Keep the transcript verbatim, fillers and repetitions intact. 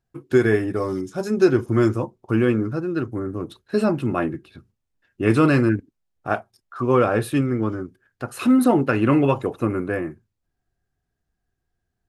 들의 이런 사진들을 보면서, 걸려있는 사진들을 보면서 새삼 좀 많이 느끼죠. 예전에는 아, 그걸 알 수 있는 거는 딱 삼성 딱 이런 거밖에 없었는데,